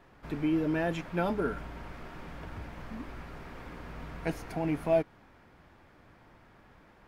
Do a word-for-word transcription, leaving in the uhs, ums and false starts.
to be the magic number. That's twenty-five.